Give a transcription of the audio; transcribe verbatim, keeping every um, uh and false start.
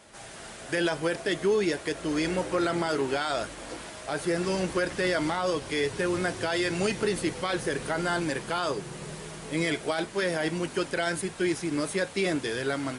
de las fuertes lluvias que tuvimos por la madrugada, haciendo un fuerte llamado que esta es una calle muy principal cercana al mercado, en el cual pues hay mucho tránsito y si no se atiende de la manera